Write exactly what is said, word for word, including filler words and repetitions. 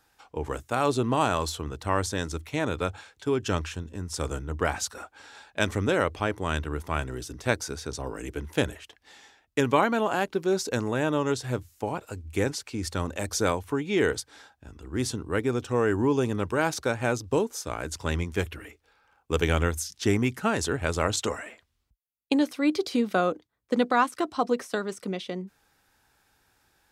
over a thousand miles from the tar sands of Canada to a junction in southern Nebraska. And from there, a pipeline to refineries in Texas has already been finished. Environmental activists and landowners have fought against Keystone X L for years, and the recent regulatory ruling in Nebraska has both sides claiming victory. Living on Earth's Jamie Kaiser has our story. In a three to two vote, the Nebraska Public Service Commission